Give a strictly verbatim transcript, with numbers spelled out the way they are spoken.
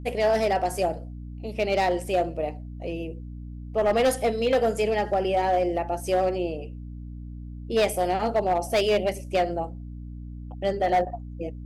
se creó desde la pasión, en general, siempre. Y por lo menos en mí lo considero una cualidad de la pasión y, y eso, ¿no? Como seguir resistiendo frente a la adversidad.